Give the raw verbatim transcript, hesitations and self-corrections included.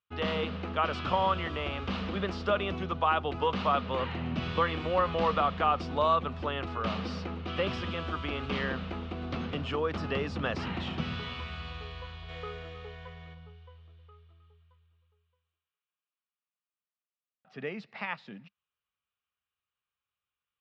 Day, God is calling your name. We've been studying through the Bible book by book, learning more and more about God's love and plan for us. Thanks again for being here. Enjoy today's message. Today's passage